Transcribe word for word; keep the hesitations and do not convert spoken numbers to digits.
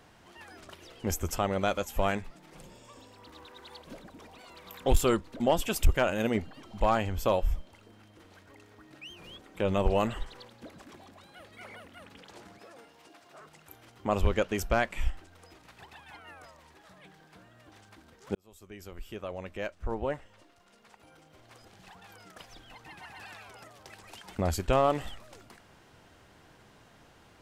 Missed the timing on that, that's fine. Also, Moss just took out an enemy by himself. Get another one. Might as well get these back. There's also these over here that I want to get, probably. Nicely done.